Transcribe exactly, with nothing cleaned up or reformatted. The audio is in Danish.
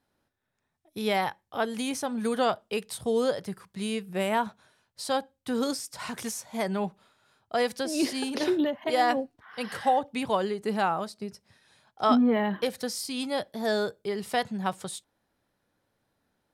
Ja, og ligesom Luther ikke troede, at det kunne blive værre, så døde stakkels Hanno. Og efter sigende, ja, en kort birolle i det her afsnit. Og yeah. efter sigende havde elefanten haft forstået,